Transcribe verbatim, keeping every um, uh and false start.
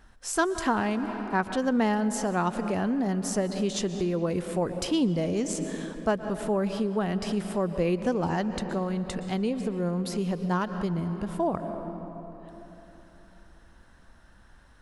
Some time after the man set off again and said he should be away fourteen days, but before he went he forbade the lad to go into any of the rooms he had not been in before.